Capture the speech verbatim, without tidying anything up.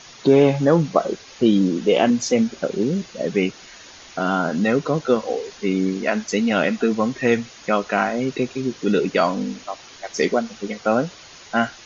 Ok, nếu vậy thì để anh xem thử, tại vì ờ, nếu có cơ hội thì anh sẽ nhờ em tư vấn thêm cho cái cái cái lựa chọn học thạc sĩ của anh trong thời gian tới. Ha.